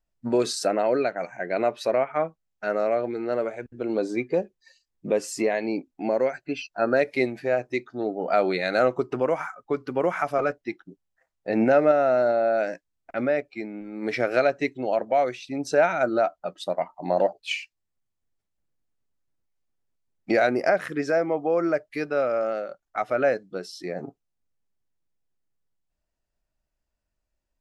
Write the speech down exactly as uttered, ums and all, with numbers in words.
بص انا هقول لك على حاجه. انا بصراحه انا رغم ان انا بحب المزيكا، بس يعني ما روحتش اماكن فيها تكنو قوي. يعني انا كنت بروح كنت بروح حفلات تكنو، انما اماكن مشغله تكنو اربعة وعشرين ساعه لا بصراحه ما روحتش. يعني اخري زي ما بقول لك كده حفلات بس يعني.